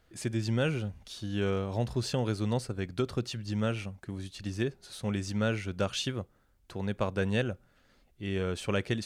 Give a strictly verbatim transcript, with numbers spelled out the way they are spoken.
C'est des images qui euh, rentrent aussi en résonance avec d'autres types d'images que vous utilisez. Ce sont les images d'archives tournées par Daniel et euh, sur, laquelle,